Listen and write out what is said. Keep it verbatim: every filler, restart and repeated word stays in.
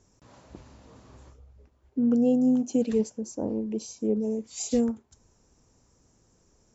мне не интересно с вами беседовать все